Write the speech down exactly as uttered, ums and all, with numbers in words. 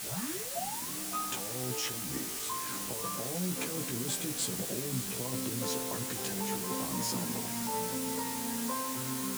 Tall chimneys are all characteristics of Old Plovdiv's architectural ensemble.